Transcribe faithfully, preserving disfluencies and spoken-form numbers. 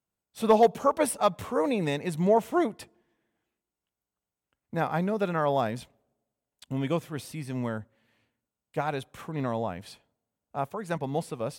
So the whole purpose of pruning then is more fruit. Now, I know that in our lives, when we go through a season where God is pruning our lives, uh, for example, most of us,